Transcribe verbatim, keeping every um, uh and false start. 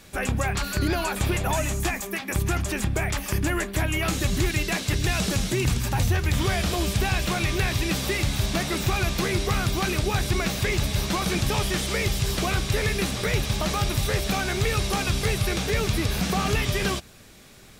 I rap. You know I spit holy text, take the scriptures back. Lyrically, I'm the beauty that can nail the beat. I shave his red moustache while it gnashing his teeth. Make him swallow three rhymes while it washing my feet. Frozen toast his meat while I'm killing this beat. I'm about to feast on a meal called the beast and beauty. Violation of